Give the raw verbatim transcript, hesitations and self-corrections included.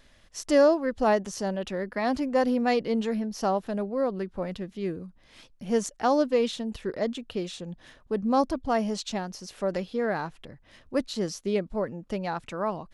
"Still," replied the senator, "granting that he might injure himself in a worldly point of view, his elevation through education would multiply his chances for the hereafter, which is the important thing after all.